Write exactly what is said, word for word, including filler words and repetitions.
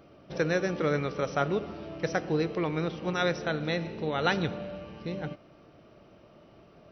Tener dentro de nuestra salud que es acudir por lo menos una vez al médico al año, ¿sí?